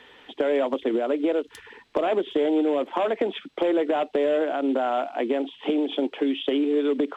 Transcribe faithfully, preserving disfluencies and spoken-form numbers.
Derry obviously relegated. But I was saying, you know, if Harlequins play like that there and uh, against teams from two C, who they'll be